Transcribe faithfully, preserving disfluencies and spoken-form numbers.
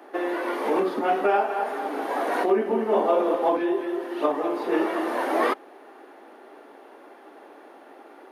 অনুষ্ঠানটা পরিপূর্ণ হবে সকল